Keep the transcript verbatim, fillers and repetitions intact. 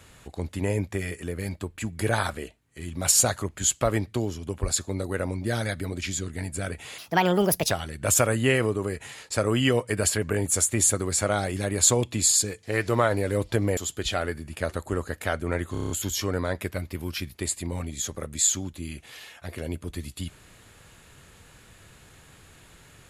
continente l'evento più grave e il massacro più spaventoso dopo la seconda guerra mondiale, abbiamo deciso di organizzare domani un lungo speciale da Sarajevo, dove sarò io, e da Srebrenica stessa, dove sarà Ilaria Sotis, e domani alle otto e mezza speciale dedicato a quello che accade, una ricostruzione ma anche tante voci di testimoni, di sopravvissuti, anche la nipote di Tito.